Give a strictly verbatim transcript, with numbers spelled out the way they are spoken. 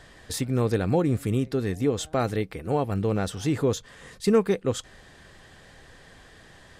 signo del amor infinito de Dios Padre, que no abandona a sus hijos, sino que los